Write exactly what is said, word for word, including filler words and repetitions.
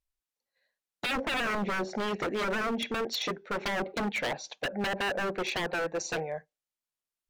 Both arrangers knew that the arrangements should provide interest but never overshadow the singer.